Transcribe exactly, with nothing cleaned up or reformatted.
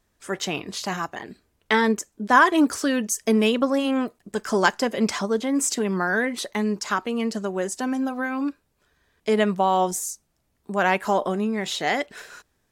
for change to happen. And that includes enabling the collective intelligence to emerge and tapping into the wisdom in the room. It involves what I call owning your shit.